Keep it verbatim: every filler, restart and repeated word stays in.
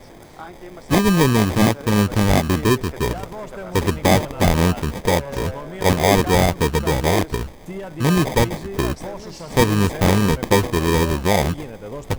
Even when there's nothing cannot be duplicated, such as box panels and sculpture, or an autograph of a dead author, many substitutes, causing the pain of closely related drawings,